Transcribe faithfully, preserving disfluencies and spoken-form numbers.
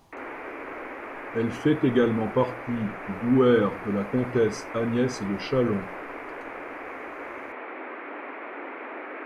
Elle fait également partie du douaire de la comtesse Agnès de Châlons.